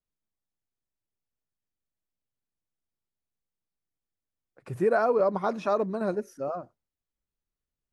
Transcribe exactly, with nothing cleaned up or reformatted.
كتيرة قوي، اه، محدش قرب منها لسه، اه.